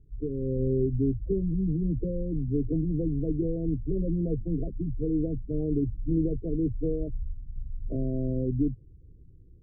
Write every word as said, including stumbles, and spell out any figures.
euh, des combis Vinted, des combis Volkswagen, plein d'animations gratuites pour les enfants, des simulateurs de surf, euh, des